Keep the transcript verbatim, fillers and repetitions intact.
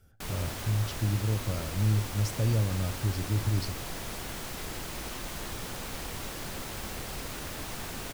Немножко Европа не настояла на отвозе двух русов.